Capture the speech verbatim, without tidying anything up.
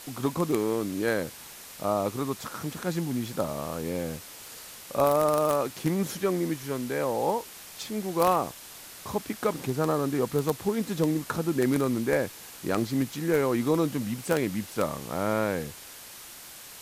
그렇거든. 예. 아, 그래도 참 착하신 분이시다. 예. 아, 김수정 님이 주셨는데요. 친구가 커피값 계산하는데 옆에서 포인트 적립 카드 내밀었는데 양심이 찔려요. 이거는 좀 밉상이에요, 밉상. 아이.